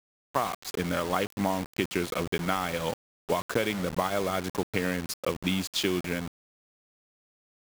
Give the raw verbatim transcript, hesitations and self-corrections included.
props in their lifelong pictures of denial while cutting the biological parents of these children